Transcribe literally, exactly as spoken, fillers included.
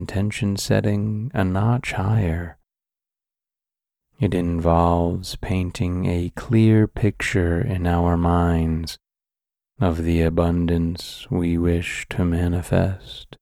intention setting a notch higher. It involves painting a clear picture in our minds of the abundance we wish to manifest.